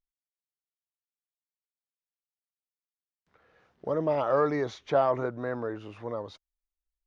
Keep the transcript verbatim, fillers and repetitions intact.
One of my earliest childhood memories was when I was